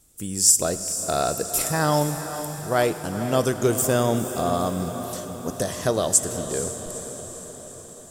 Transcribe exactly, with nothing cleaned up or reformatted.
He's like uh, The Town, right? Another good film. Um, what the hell else did he do?